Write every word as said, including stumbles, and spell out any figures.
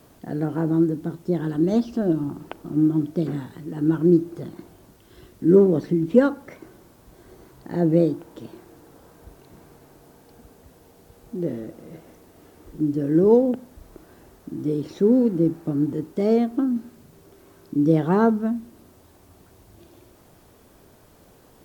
Alors avant de partir à la messe, on, on montait la, la marmite, l'eau sur le fioc, avec de, de l'eau, des choux, des pommes de terre, des raves,